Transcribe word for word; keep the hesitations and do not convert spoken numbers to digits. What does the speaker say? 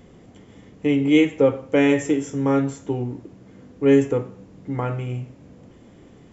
he gave the pair six months to raise the money